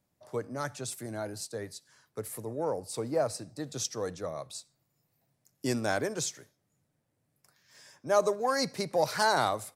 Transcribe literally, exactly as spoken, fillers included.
output, not just for the United States, but for the world. So yes, it did destroy jobs in that industry. Now, the worry people have